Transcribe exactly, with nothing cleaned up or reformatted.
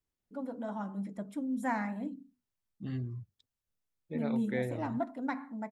công việc đòi hỏi mình phải tập trung dài ấy, Ừ, thế là mình ok nghỉ nó sẽ làm rồi. mất cái mạch mạch